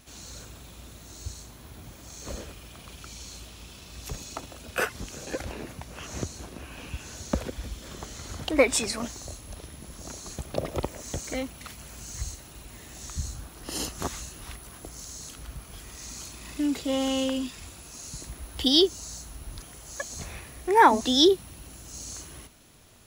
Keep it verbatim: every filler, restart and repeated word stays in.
Okay, choose one. Okay. Okay. P? No. D?